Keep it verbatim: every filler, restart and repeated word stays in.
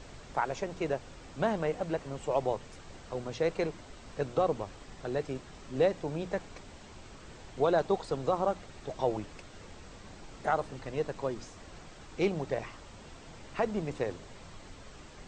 فعلشان كده مهما يقابلك من صعوبات أو مشاكل، الضربة التي لا تميتك ولا تقسم ظهرك تقويك. اعرف إمكانياتك كويس، إيه المتاح. هدي مثال،